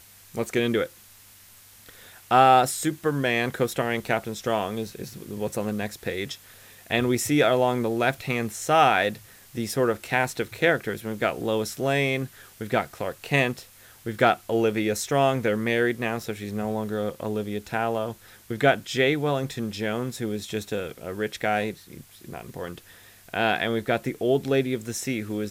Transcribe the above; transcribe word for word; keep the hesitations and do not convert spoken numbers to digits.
let's get into it. Uh, Superman, co-starring Captain Strong, is, is what's on the next page. And we see along the left-hand side the sort of cast of characters. We've got Lois Lane, we've got Clark Kent, we've got Olivia Strong. They're married now, so she's no longer Olivia Tallow. We've got Jay Wellington Jones, who is just a, a rich guy. He's not important. Uh, and we've got the Old Lady of the Sea, who is